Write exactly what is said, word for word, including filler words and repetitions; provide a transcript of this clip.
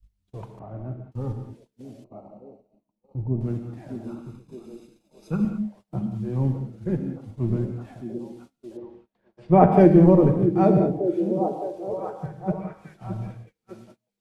توقع على نقول بالاتحاد اليوم نقول بالاتحاد سمعت يا جمهور الاتحاد